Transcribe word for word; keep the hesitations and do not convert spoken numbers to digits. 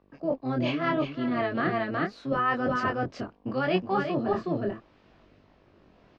को अँध्यारो किनारामा स्वागत स्वागत छ गरे कसो कसो होला